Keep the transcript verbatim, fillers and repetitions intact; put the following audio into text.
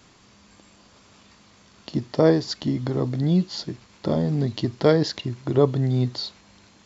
китайские гробницы тайны китайских гробниц